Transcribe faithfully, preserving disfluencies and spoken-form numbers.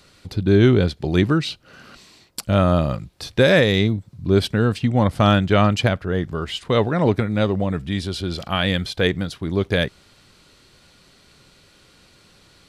to do as believers. Uh, today, listener, if you want to find John chapter eight, verse twelve, we're going to look at another one of Jesus's I am statements we looked at